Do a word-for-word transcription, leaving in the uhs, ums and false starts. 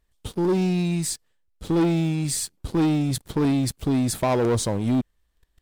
please, please, please, please, please follow us on YouTube.